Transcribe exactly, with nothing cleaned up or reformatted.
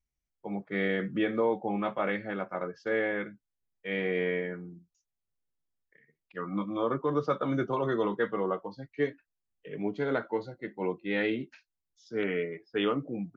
como que viendo con una pareja el atardecer, eh, que no, no recuerdo exactamente todo lo que coloqué, pero la cosa es que eh, muchas de las cosas que coloqué ahí se, se iban cumpliendo